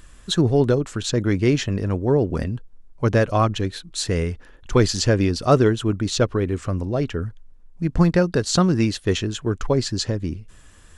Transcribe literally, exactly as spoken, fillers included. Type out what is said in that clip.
Those who hold out for segregation in a whirlwind, or that objects, say, twice as heavy as others would be separated from the lighter, we point out that some of these fishes were twice as heavy.